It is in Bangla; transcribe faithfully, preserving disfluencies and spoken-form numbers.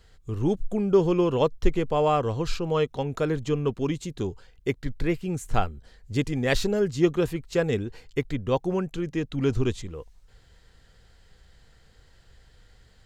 রূপকুণ্ড হল হ্রদ থেকে পাওয়া রহস্যময় কঙ্কালের জন্য পরিচিত একটি ট্রেকিং স্থান, যেটি ন্যাশনাল জিওগ্রাফিক চ্যানেল একটি ডকুমেন্টারিতে তুলে ধরেছিল।